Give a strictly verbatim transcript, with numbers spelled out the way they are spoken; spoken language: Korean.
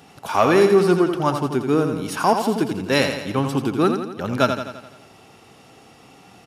과외 교습을 통한 소득은 이 사업소득인데 이런 소득은 연간